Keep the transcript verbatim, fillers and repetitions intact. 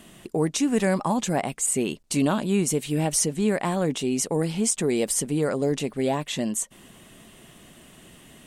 or Juvederm Ultra X C. Do not use if you have severe allergies or a history of severe allergic reactions.